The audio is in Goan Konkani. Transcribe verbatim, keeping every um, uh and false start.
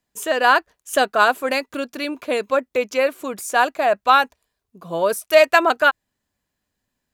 सराक सकाळफुडें कृत्रीम खेळपट्टेचेर फुटसाल खेळपांत घोस्त येता म्हाका.